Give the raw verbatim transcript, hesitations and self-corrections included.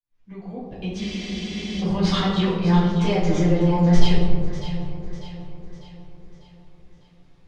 Le groupe est diffusé sur Rose Radio et invité à des événements nationaux.